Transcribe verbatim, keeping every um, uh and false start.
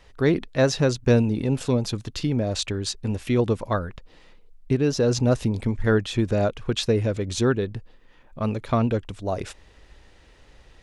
Great as has been the influence of the tea masters in the field of art, it is as nothing compared to that which they have exerted on the conduct of life.